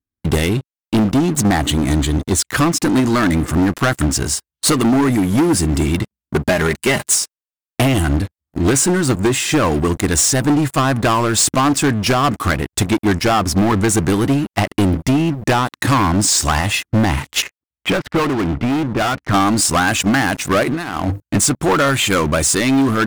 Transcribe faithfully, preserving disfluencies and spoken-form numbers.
Today, Indeed's matching engine is constantly learning from your preferences, so the more you use Indeed, the better it gets. And listeners of this show will get a seventy-five dollars sponsored job credit to get your jobs more visibility at Indeed.com slash match. Just go to Indeed.com slash match right now and support our show by saying you heard